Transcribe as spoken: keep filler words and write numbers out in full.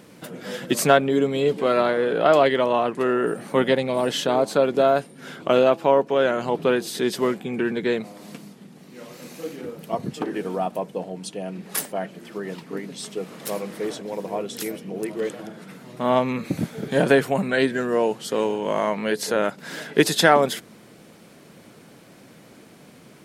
It's not new to me, but I, I like it a lot. We're we're getting a lot of shots out of that out of that power play, and I hope that it's it's working during the game. Opportunity to wrap up the homestand back to three and three, just uh, not on facing one of the hottest teams in the league right now. Um, yeah, they've won eight in a row, so um, it's a it's a challenge.